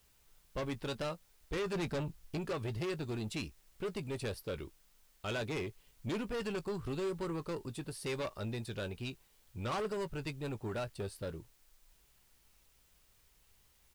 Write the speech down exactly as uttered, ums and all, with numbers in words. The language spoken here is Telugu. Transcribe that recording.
పవిత్రత, పేదరికం ఇంకా విధేయత గురించి ప్రతిజ్ఞ చేస్తారు. అలాగే నిరుపేదలకు హృదయపూర్వక ఉచిత సేవ అందించడానికి నాల్గవ ప్రతిజ్ఞను కూడా చేస్తారు.